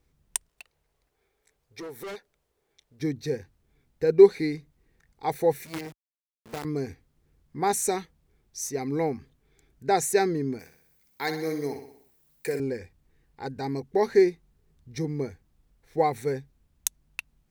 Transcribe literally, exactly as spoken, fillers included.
Dzove, dzodze, teɖoxi, afɔfia, dame, masa, siamlɔm, de asi ami me, anyɔnyɔ, kele, adamekpɔxɛ, dzome, ƒuave.